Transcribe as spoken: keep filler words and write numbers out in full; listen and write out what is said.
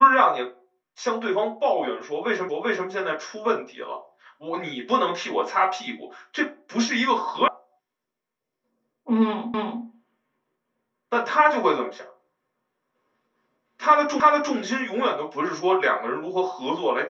是让你向对方抱怨说为什么为什么现在出问题了，我你不能替我擦屁股，这不是一个合。嗯嗯。但他就会这么想，他的重他的重心永远都不是说两个人如何合作来